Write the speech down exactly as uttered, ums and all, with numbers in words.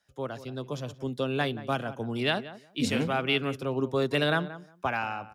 por haciendo cosas punto online barra comunidad y uh-huh. se os va a abrir nuestro grupo de Telegram para